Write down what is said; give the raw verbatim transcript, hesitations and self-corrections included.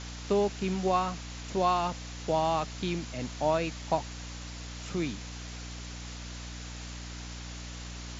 Toh Kim Hwa, Chua Phua Kim, and Ooi Kok Chuen.